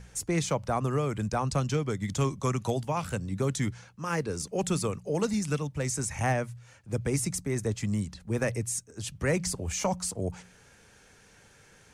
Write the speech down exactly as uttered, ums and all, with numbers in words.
Spare Shop down the road in downtown Joburg. You can go to Goldwagen. You go to Midas, AutoZone. All of these little places have the basic spares that you need, whether it's brakes or shocks or